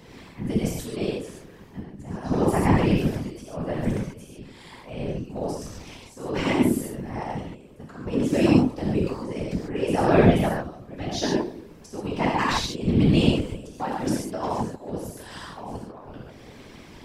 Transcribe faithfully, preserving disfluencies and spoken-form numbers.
then it's too late. The secondary fertility or the fertility uh, goes. So hence, uh, the campaign is very important because it raises awareness about prevention, so we can actually eliminate eighty-five percent of the cause of the problem.